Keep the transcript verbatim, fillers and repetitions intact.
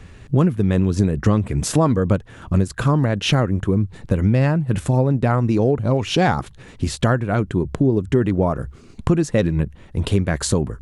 One of the men was in a drunken slumber, but on his comrade shouting to him that a man had fallen down the old hell shaft, he started out to a pool of dirty water, put his head in it, and came back sober.